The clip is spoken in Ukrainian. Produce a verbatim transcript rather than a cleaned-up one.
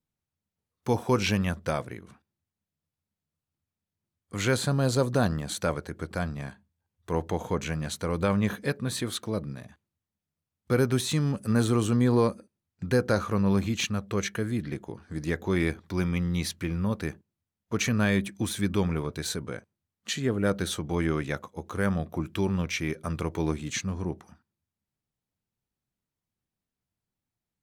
Походження таврів. Вже саме завдання ставити питання про походження стародавніх етносів складне. Передусім, незрозуміло, де та хронологічна точка відліку, від якої племінні спільноти починають усвідомлювати себе, чи являти собою як окрему культурну чи антропологічну групу.